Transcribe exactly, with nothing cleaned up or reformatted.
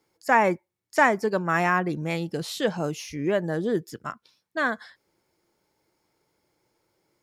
在在这个玛雅里面一个适合许愿的日子嘛。那